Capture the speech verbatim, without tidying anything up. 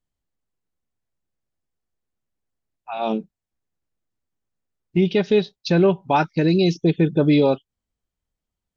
हाँ ठीक है, फिर चलो बात करेंगे इस पे फिर कभी और।